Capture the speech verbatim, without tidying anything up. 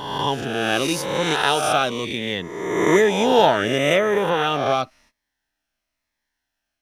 Um, at least from the outside looking in. Where you are in the narrative around Brock